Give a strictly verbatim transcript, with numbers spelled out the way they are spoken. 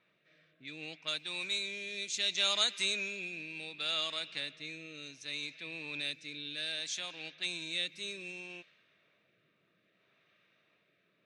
يوقد من شجرة مباركة زيتونة لا شرقية